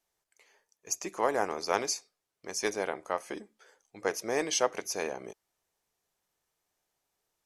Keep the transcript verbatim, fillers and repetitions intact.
Es tiku vaļā no Zanes, mēs iedzērām kafiju un pēc mēneša apprecējāmies.